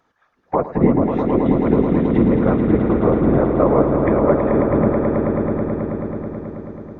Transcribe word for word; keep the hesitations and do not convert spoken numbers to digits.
Посредничество и предупреждение конфликтов должны оставаться первоочередными.